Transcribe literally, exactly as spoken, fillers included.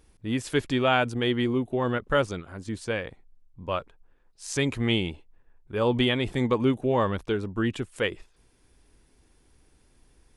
These fifty lads may be lukewarm at present, as you say, but, sink me, they'll be anything but lukewarm if there's a breach of faith.